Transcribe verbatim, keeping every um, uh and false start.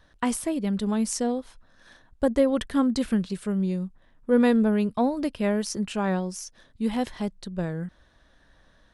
I say them to myself, but they would come differently from you, remembering all the cares and trials you have had to bear.